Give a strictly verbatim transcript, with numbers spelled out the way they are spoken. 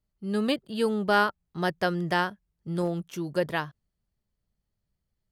ꯅꯨꯃꯤꯠ ꯌꯨꯡꯕ ꯃꯇꯝꯗ ꯅꯣꯡ ꯆꯨꯒꯗ꯭ꯔꯥ?